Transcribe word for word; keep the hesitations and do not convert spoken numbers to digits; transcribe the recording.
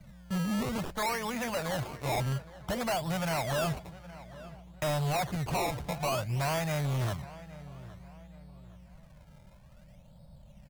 The story, what do you think about this? Um, think about living out west and watching college football at nine a.m.